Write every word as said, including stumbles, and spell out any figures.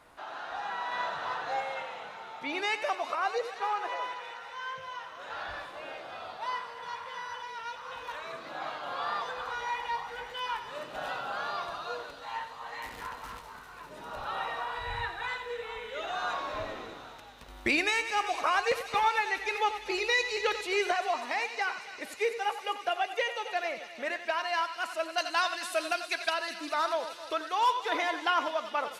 पीने का मुखालिफ कौन है? पीने का मुखालिफ कौन है? लेकिन वो पीने की जो चीज है वो है क्या, इसकी तरफ लोग तवज्जो तो करें। मेरे प्यारे आका सल्लल्लाहु अलैहि वसल्लम के प्यारे दीवानों, तो लोग जो है अल्लाह हू अकबर,